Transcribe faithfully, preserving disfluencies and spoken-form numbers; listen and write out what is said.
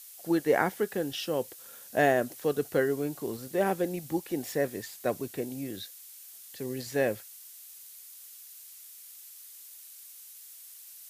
with the African shop um, for the periwinkles? Do they have any booking service that we can use to reserve?